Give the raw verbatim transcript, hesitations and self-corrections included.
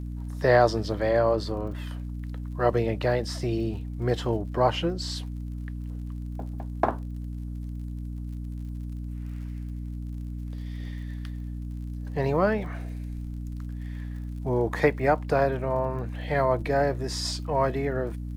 thousands of hours of rubbing against the metal brushes. Anyway, we'll keep you updated on how I gave this idea of